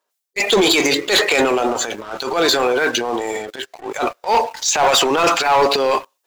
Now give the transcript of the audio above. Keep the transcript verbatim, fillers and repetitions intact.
E tu mi chiedi il perché non l'hanno fermato, quali sono le ragioni per cui. Allora, o stava su un'altra auto